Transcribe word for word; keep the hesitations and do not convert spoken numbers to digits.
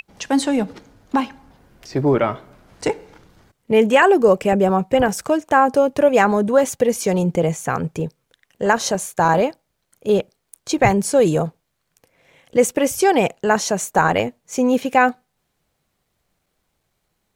Ci penso io. Vai. Sicura? Sì. Nel dialogo che abbiamo appena ascoltato troviamo due espressioni interessanti. Lascia stare e ci penso io. L'espressione lascia stare significa